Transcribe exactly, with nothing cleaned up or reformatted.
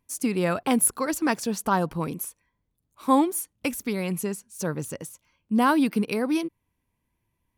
studio and score some extra style points. Homes, experiences, services. Now you can Airbnb